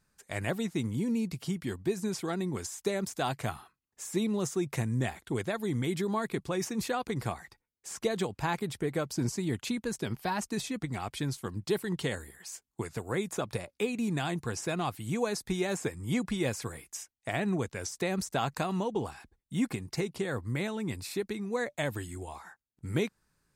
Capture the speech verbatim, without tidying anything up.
and everything you need to keep your business running with Stamps dot com. Seamlessly connect with every major marketplace and shopping cart. Schedule package pickups and see your cheapest and fastest shipping options from different carriers, with rates up to eighty-nine percent off U S P S and U P S rates. And with the Stamps dot com mobile app, you can take care of mailing and shipping wherever you are. Make